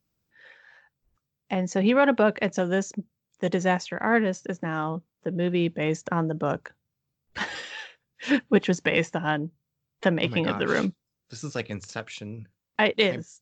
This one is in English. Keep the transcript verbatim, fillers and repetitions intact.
And so he wrote a book, and so this, The Disaster Artist, is now the movie based on the book, which was based on the making oh of The Room. This is like Inception. It is.